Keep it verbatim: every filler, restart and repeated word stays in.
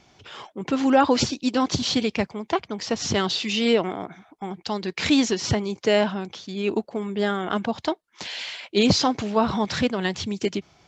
On peut vouloir aussi identifier les cas contacts, donc ça c'est un sujet en, en temps de crise sanitaire qui est ô combien important, et sans pouvoir rentrer dans l'intimité des